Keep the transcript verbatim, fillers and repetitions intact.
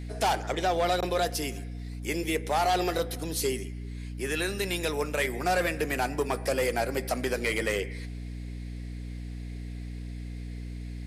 அப்படிதான் உலகம் பூரா செய்தி, இந்திய பாராளுமன்றத்துக்கும் செய்தி. இதிலிருந்து நீங்கள் ஒன்றை உணர வேண்டும் என் அன்பு மக்களே, என் அருமை தம்பி தங்கைகளே.